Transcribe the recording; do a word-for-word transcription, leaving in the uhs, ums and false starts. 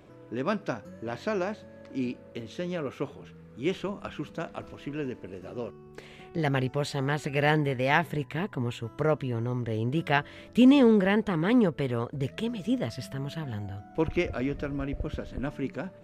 levanta las alas y enseña los ojos, y eso asusta al posible depredador. La mariposa más grande de África, como su propio nombre indica, tiene un gran tamaño, pero ¿de qué medidas estamos hablando? Porque hay otras mariposas en África